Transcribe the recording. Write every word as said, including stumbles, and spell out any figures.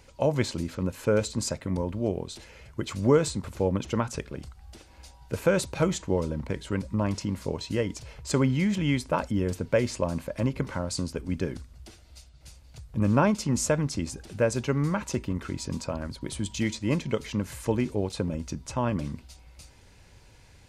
obviously from the First and Second World Wars, which worsened performance dramatically. The first post-war Olympics were in nineteen forty-eight, so we usually use that year as the baseline for any comparisons that we do. In the nineteen seventies, there's a dramatic increase in times, which was due to the introduction of fully automated timing.